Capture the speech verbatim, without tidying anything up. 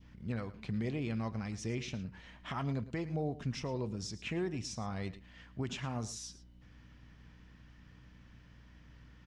you know, committee and organization having a bit more control of the security side, which has